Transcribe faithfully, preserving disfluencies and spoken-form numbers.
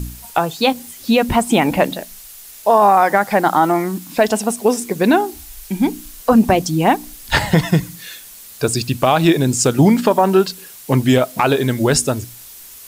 euch jetzt hier passieren könnte? Oh, gar keine Ahnung. Vielleicht, dass ich was Großes gewinne? Mhm. Und bei dir? Dass sich die Bar hier in einen Saloon verwandelt und wir alle in einem Western